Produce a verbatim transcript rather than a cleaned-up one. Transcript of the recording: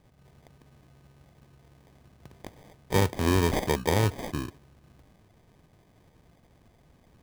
Как выросло Даффи!